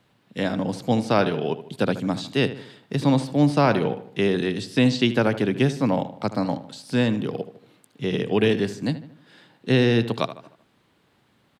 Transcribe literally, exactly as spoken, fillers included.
えー、あのスポンサー料をいただきまして、そのスポンサー料、えー、出演していただけるゲストの方の出演料、えー、お礼ですね、えー、とか